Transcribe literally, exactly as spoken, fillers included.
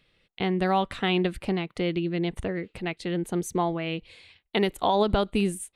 and they're all kind of connected, even if they're connected in some small way. And it's all about these